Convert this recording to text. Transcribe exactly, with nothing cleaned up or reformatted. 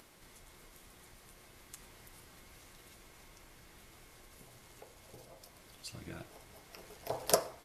Just like that.